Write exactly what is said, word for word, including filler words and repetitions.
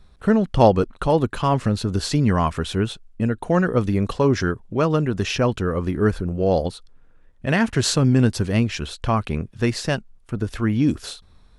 Colonel Talbot called a conference of the senior officers in a corner of the enclosure well under the shelter of the earthen walls, and after some minutes of anxious talking they sent for the three youths.